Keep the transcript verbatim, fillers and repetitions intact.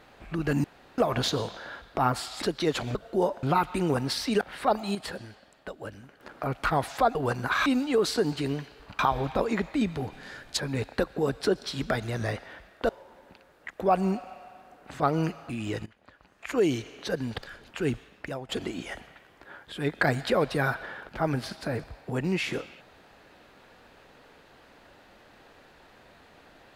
路的老的时候，把世界从国拉丁文、希腊翻译成的文，而他翻文新约圣经好到一个地步，成为德国这几百年来的官方语言最正、最标准的语言。所以改教家他们是在文学。